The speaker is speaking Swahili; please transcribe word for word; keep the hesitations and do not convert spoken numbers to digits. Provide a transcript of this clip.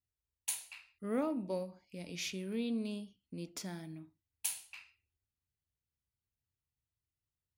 Robo ya ishirini ni tano.